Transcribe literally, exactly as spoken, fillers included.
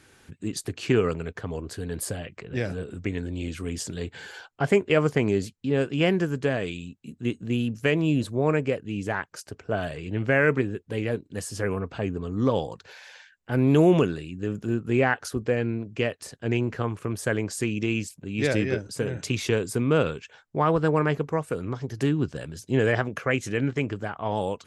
It's The Cure I'm going to come on to in a sec. Yeah. That have been in the news recently. I think the other thing is, you know, at the end of the day, the, the venues want to get these acts to play, and invariably they don't necessarily want to pay them a lot. And normally the, the, the acts would then get an income from selling C Ds. They used yeah, to, yeah, so yeah. T-shirts and merch. Why would they want to make a profit? And nothing to do with them. It's, you know, they haven't created anything of that art